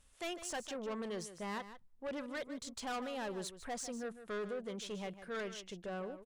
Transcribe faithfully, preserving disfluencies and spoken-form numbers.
Think such a woman as that would have written to tell me I was pressing her further than she had courage to go?